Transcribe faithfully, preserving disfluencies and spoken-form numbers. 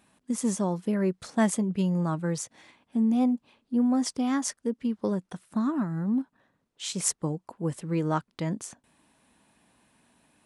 This is all very pleasant, being lovers, and then you must ask the people at the farm. She spoke with reluctance.